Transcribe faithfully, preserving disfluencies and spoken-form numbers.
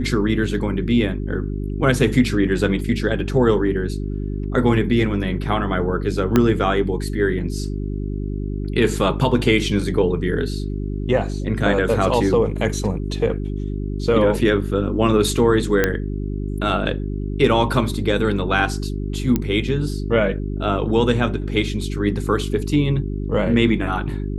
future readers are going to be in, or when I say future readers, I mean future editorial readers are going to be in when they encounter my work, is a really valuable experience if uh, publication is a goal of yours. Yes, and kind uh, of that's how to. That's also an excellent tip. So you know, if you have uh, one of those stories where uh, it all comes together in the last two pages, right? Uh, will they have the patience to read the first fifteen? Right. Maybe not.